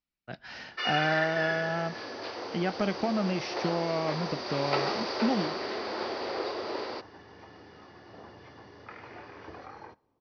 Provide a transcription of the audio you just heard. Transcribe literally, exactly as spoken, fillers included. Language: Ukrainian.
Е, я переконаний, що, ну, тобто, ну